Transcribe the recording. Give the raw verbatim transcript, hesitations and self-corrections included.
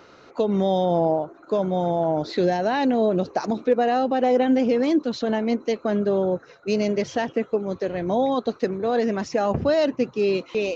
Como, como ciudadanos no estamos preparados para grandes eventos, solamente cuando vienen desastres como terremotos, temblores demasiado fuertes, que, que